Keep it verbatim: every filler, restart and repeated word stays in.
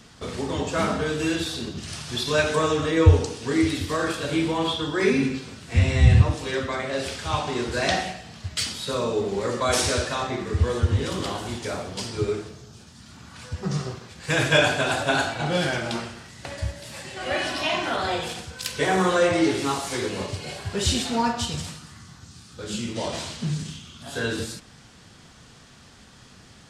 We're going to try to do this and just let Brother Neil read his verse that he wants to read, and hopefully everybody has a copy of that. So everybody's got a copy of Brother Neil? No, he's got one. Good. Where's the camera lady? Camera lady is not feeling well. But she's watching. But she's watching. Says...